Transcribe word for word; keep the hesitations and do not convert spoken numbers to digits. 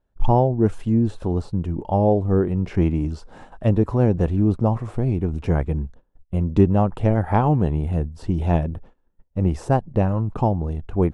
Paul refused to listen to all her entreaties, and declared that he was not afraid of the dragon, and did not care how many heads he had, and he sat down calmly to wait